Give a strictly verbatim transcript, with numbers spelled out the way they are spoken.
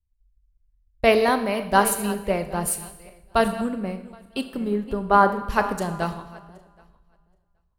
ਪਹਿਲਾਂ ਮੈਂ ਦਸ ਮੀਲ ਤੈਰਦਾ ਸੀ, ਪਰ ਹੁਣ ਮੈਂ ਇੱਕ ਮੀਲ ਤੋਂ ਬਾਅਦ ਥੱਕ ਜਾਂਦਾ ਹਾਂ।